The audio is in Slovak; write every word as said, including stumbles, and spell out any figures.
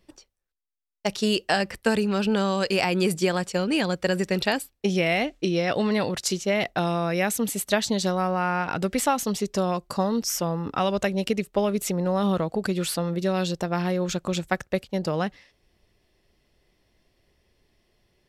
Taký, ktorý možno je aj nezdielateľný, ale teraz je ten čas? Je, je, u mňa určite. Ja som si strašne želala a dopísala som si to koncom, alebo tak niekedy v polovici minulého roku, keď už som videla, že tá váha je už akože fakt pekne dole.